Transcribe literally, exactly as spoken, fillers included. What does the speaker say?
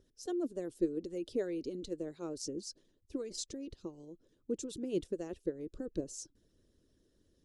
Some of their food they carried into their houses through a straight hall which was made for that very purpose.